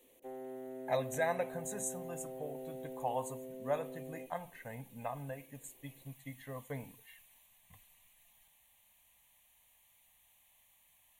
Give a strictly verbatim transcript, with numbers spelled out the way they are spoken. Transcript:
Alexander consistently supported the cause of the relatively untrained, non-native speaking teacher of English.